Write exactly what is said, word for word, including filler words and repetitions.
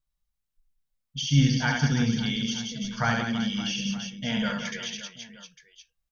She is actively engaged in private mediation and arbitration.